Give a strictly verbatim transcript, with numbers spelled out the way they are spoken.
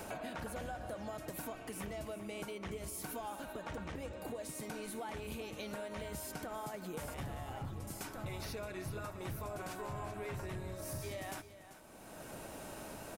Cause a lot of motherfuckers never made it this far. But the big question is why you hating on this star, yeah. And shorties love me for the wrong reasons, yeah.